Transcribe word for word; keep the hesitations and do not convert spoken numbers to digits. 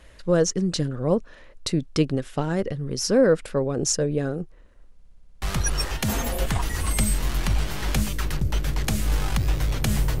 was, in general, too dignified and reserved for one so young.